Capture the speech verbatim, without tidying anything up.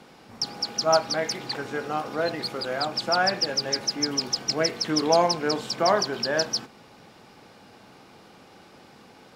Not making because they're not ready for the outside, and if you wait too long, they'll starve to death.